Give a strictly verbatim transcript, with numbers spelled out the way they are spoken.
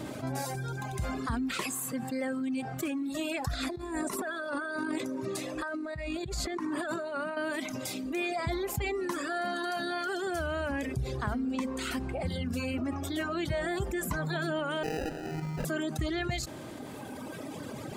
عم حس بلون الدنيا أحلى صار، عم عيش النهار بألف نهار، عم يضحك قلبي مثل ولاد صغار. صرت المش